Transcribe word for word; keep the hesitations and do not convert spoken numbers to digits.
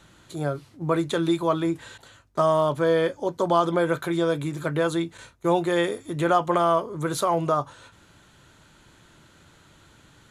बड़ी चली कवाली। ਤਾਂ ਫਿਰ ਉਸ ਤੋਂ ਬਾਅਦ ਮੈਂ ਰੱਖੜੀਆਂ ਦਾ ਗੀਤ ਕੱਢਿਆ ਸੀ, ਕਿਉਂਕਿ ਜਿਹੜਾ ਆਪਣਾ ਵਿਰਸਾ ਆਉਂਦਾ